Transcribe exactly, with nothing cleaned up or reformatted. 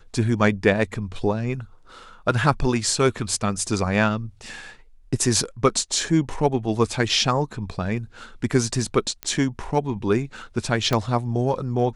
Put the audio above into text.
to whom I dare complain? Unhappily circumstanced as I am, it is but too probable that I shall complain, because it is but too probably that I shall have more and more